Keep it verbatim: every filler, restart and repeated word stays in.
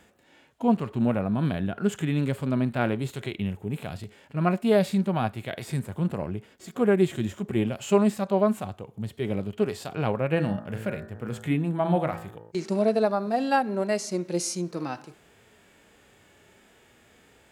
Contro il tumore alla mammella, lo screening è fondamentale visto che, in alcuni casi, la malattia è asintomatica e senza controlli si corre il rischio di scoprirla solo in stato avanzato, come spiega la dottoressa Laura Renon, referente per lo screening mammografico. Il tumore della mammella non è sempre sintomatico.